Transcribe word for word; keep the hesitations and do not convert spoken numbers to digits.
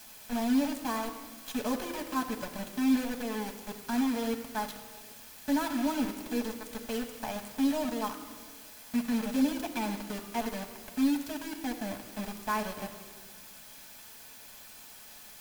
Laying it aside, she opened her copybook and turned over the leaves with unalloyed pleasure, for not one of its pages was defaced by a single blot, and from beginning to end gave evidence of painstaking carefulness and decided effort.